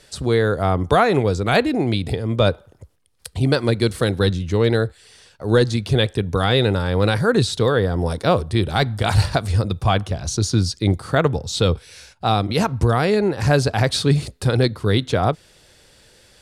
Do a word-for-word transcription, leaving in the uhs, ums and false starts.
That's where um, Brian was, and I didn't meet him, but he met my good friend Reggie Joyner. Reggie connected Brian and I. When I heard his story, I'm like, oh, dude, I got to have you on the podcast. This is incredible. So, um, yeah, Brian has actually done a great job.